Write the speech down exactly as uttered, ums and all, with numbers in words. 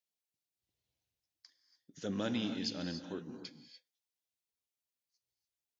The money is unimportant.